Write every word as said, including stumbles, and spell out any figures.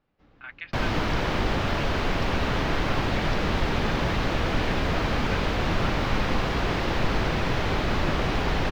Aquesta...